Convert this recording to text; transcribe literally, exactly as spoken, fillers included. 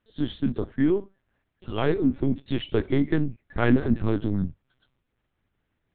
sechzehn dafür, dreiundfünfzig dagegen, keine Enthaltungen.